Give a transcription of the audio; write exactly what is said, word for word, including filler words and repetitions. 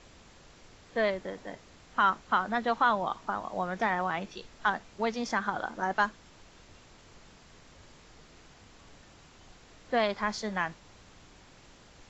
对对对，好好，那就换我换我，我们再来玩一题。好，我已经想好了，来吧。对，他是男